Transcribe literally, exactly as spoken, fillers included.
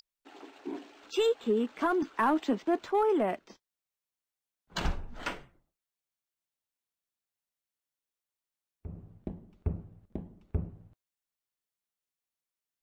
Cheeky comes out of the toilet.